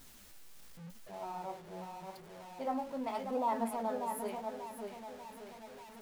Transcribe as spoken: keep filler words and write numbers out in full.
يا رب. كده ممكن نأجلها مثلا للصيف.